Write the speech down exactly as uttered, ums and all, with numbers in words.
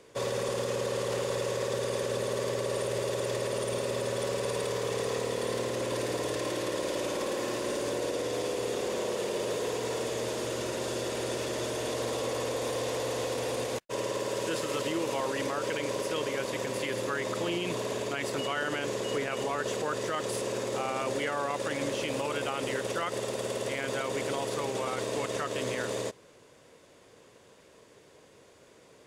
This is a view of our remarketing facility. As you can see, it's very clean, nice environment. We have large fork trucks. Uh, we are offering the machine loaded onto your truck, and uh, we can also uh, go trucking here.